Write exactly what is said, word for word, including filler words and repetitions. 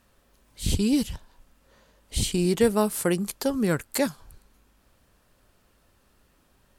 Kyr. Kyret var flink til å mjølke.